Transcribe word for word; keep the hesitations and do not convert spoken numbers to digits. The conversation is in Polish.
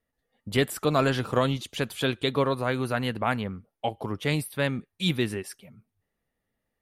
Dziecko należy chronić przed wszelkiego rodzaju zaniedbaniem, okrucieństwem i wyzyskiem